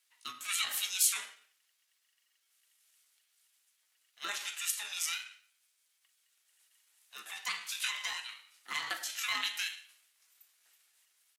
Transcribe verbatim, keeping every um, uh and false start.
et plusieurs finitions. Là, je l'ai customisé avec un tout petit cœur d'œil. La particularité,